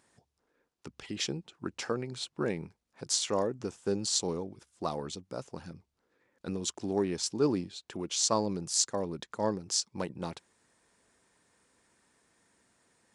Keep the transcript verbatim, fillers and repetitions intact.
The patient, returning spring had starred the thin soil with flowers of Bethlehem, and those glorious lilies to which Solomon's scarlet garments might not